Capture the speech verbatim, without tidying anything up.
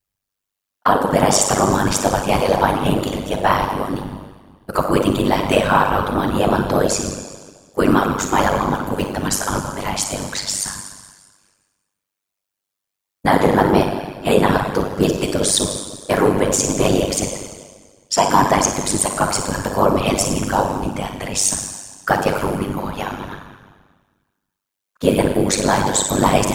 Alkuperäisestä romaanista ovat jäljellä vain henkilöt ja pääjuoni, joka kuitenkin lähtee haarautumaan hieman toisin kuin Magnus Majalauman kuvittamassa alkuperäisteoksessa. Näytelmämme Heinähattu, Vilttitossu ja Rubensin veljekset sai kantaesityksensä kaksituhattakolme Helsingin kaupunginteatterissa Katja Kruunin ohjaamana. Kirjan uusi laitos on läheisen